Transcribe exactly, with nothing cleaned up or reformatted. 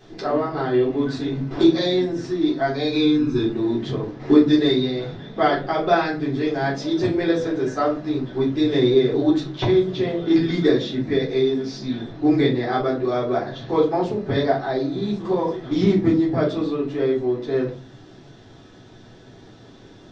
cabangayo ukuthi i-A N C angeke yenze lutho within a year, but abantu njengathi ithi kumele senze something within a year ukuthi change i-leadership ye-A N C kungene abantu abasha, because mawusubheka ayikho yiphi enye iphathi ozothi uyayivotela